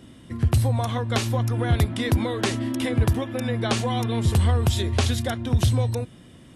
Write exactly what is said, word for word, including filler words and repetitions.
For my hurt, I fuck around and get murdered. Came to Brooklyn and got robbed on some herb shit. Just got through smoking.